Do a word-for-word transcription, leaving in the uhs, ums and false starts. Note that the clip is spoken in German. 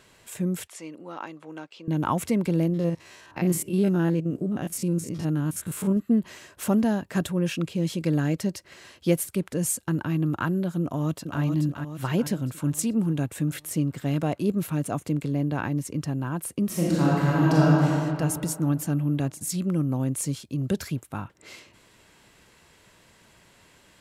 fünfzehn Ureinwohnerkindern auf dem Gelände eines ehemaligen Umerziehungsinternats gefunden, von der katholischen Kirche geleitet. Jetzt gibt es an einem anderen Ort einen weiteren Fund, siebenhundertfünfzehn Gräber, ebenfalls auf dem Gelände eines Internats in Zentralkanada, das bis neunzehnhundertsiebenundneunzig in Betrieb war.